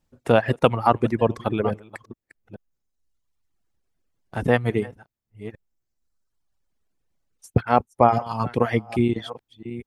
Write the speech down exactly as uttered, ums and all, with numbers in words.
حتة من الحرب دي برضو خلي بالك. هتعمل ايه؟ تستخبى؟ هتروح الجيش؟